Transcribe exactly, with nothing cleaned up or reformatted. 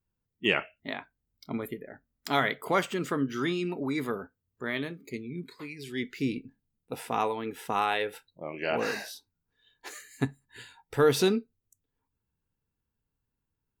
Yeah. Yeah. I'm with you there. All right. Question from Dream Weaver. Brandon, can you please repeat the following five oh, God. words? Person.